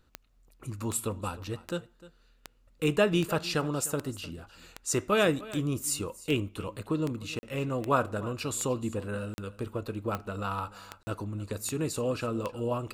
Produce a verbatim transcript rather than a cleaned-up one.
il vostro budget e da lì facciamo una strategia. Se poi all'inizio entro e quello mi dice eh no guarda non c'ho soldi per, per quanto riguarda la, la comunicazione social o anche